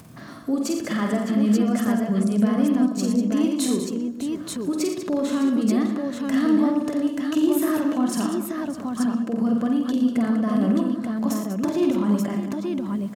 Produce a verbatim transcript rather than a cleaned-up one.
उचित खाजा खाने व्यवस्था खोज्ने बारे म चिन्तित छु। उचित पोषण बिना काम गर्नु त निकै साह्रो पर्छ। अनि पोहोर पनि केही कामदारहरू कसरी ढलेका